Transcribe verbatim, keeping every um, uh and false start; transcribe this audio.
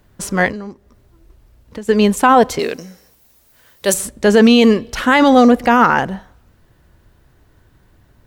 Martin, does it mean solitude? Does, does it mean time alone with God?